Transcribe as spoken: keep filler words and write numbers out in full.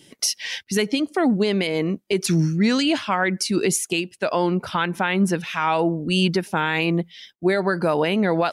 Because I think for women, it's really hard to escape the own confines of how we define where we're going or what